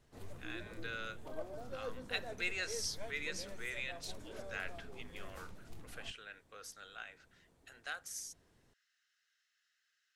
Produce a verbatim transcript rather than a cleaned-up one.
and uh, um, and various various variants of that in your professional and personal life, and that's